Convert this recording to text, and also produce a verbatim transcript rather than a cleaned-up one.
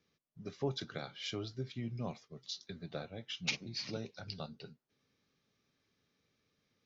The photograph shows the view northwards in the direction of Eastleigh and London.